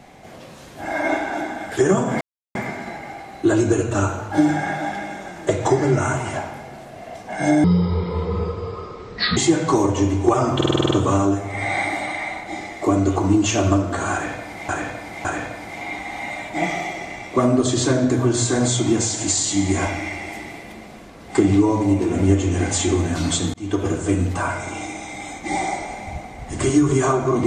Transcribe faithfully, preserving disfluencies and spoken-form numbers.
Però la libertà è come l'aria. Ci si accorge di quanto vale quando comincia a mancare. Quando si sente quel senso di asfissia che gli uomini della mia generazione hanno sentito per vent'anni e che io vi auguro di